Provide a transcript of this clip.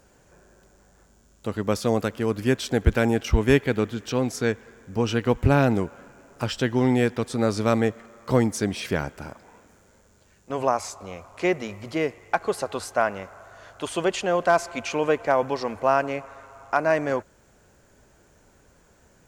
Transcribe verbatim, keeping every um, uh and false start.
To chyba są takie odwieczne pytania człowieka dotyczące Bożego planu, a szczególnie to, co nazywamy końcem świata. No vlastne, kedy, kde, ako sa to stane? To sú večné otázky človeka o Božom pláne a najmä o